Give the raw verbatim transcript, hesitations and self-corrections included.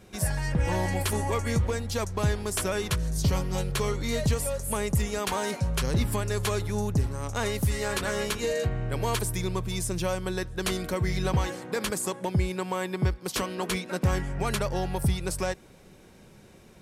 I'm a fool worry when Jah by my side. Strong and courageous, mighty am I. Jah if I never you, then I feel and I, yeah. Them want to steal my peace and joy, me let them in career am I. Them mess up but me no mind, they make me strong, no weak, no time. Wonder how my feet no slide.